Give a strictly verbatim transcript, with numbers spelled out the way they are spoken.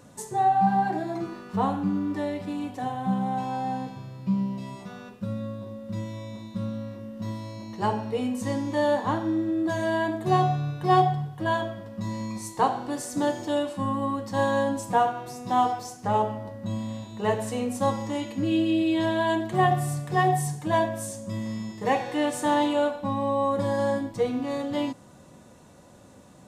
snaren van de gitaar. Klap eens in de handen, klap, klap, klap. Stap eens met de voeten, stap, stap, stap. Klets eens op de knieën, klets, klets, klets. Trek eens aan je oren, tingeling.